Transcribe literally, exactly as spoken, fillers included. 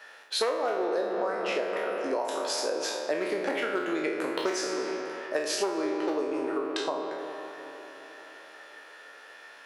So I will end my chapter, the author says, and we can picture her doing it complacently and slowly pulling in her tongue.